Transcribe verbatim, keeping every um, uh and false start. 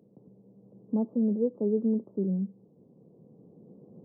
маша и медведь союзмультфильм